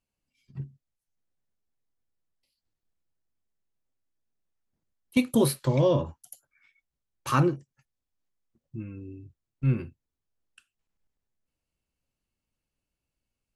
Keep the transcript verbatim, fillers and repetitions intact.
티코스터 반, 음, 음,